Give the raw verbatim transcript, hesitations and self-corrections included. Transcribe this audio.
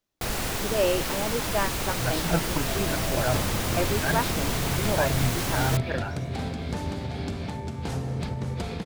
Today, I understand something that confused before. Every question is ignored becomes a curse.